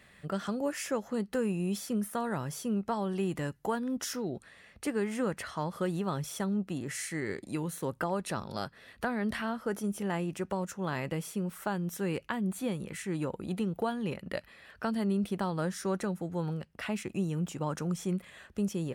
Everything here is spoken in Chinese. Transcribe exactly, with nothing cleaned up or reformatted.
整个韩国社会对于性骚扰、性暴力的关注，这个热潮和以往相比是有所高涨了。当然，它和近期来一直爆出来的性犯罪案件也是有一定关联的。刚才您提到了说，政府部门开始运营举报中心，并且也